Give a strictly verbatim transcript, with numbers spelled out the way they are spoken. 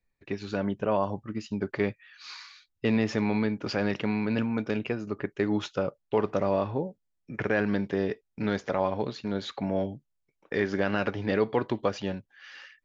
que eso sea mi trabajo, porque siento que en ese momento, o sea, en el que, en el momento en el que haces lo que te gusta por trabajo, realmente no es trabajo, sino es como es ganar dinero por tu pasión.